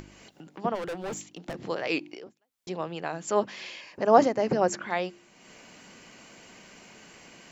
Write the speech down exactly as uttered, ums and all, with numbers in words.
one of the most impactful. Like it, it was changing on me lah. So when I watched the entire film, I was crying.